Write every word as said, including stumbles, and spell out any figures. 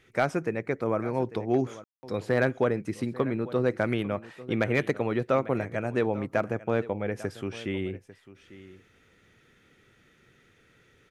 casa tenía que tomarme un autobús. Entonces eran cuarenta y cinco minutos de camino. Imagínate como yo estaba con las ganas de vomitar después de comer ese sushi.